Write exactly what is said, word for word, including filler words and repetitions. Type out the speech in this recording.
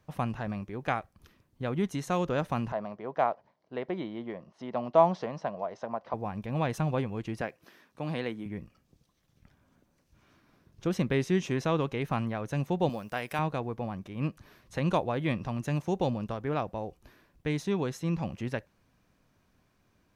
一份提名表格。由於只收到一份提名表格，李碧儀議員自動當選成為食物及環境衛生委員會主席。恭喜李議員。早前秘書處收到幾份由政府部門遞交嘅匯報文件，請各委員同政府部門代表留步。秘書會先同主席